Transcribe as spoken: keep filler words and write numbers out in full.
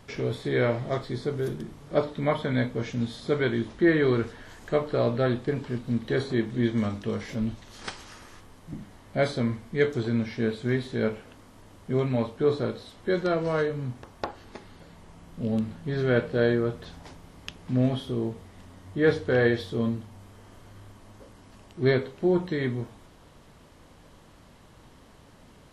Šo S I A akcijas atkrituma apsaimniekošanas sabiedrības Piejūra kapitāla daļu pirmkrituma tiesību izmantošanu. Esam iepazinušies visi ar Jūrmalas pilsētas piedāvājumu un izvērtējot mūsu iespējas un lietu būtību,